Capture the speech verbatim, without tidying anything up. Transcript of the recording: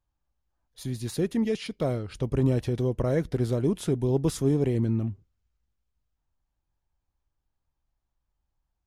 В связи с этим я считаю, что принятие этого проекта резолюции было бы своевременным.